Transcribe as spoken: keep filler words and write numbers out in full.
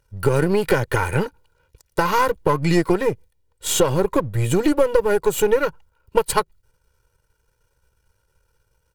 गर्मीका कारण तार पग्लिएकोले सहरको बिजुली बन्द भएको सुनेर म छक्क